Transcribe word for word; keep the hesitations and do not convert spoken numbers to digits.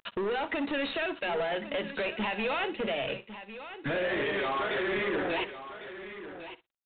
Welcome to the show, fellas. It's great to have you on today. Hey, hey, hey.